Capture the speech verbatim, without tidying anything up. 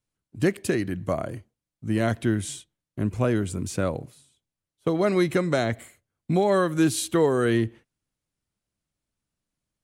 dictated by the actors and players themselves. So when we come back, more of this story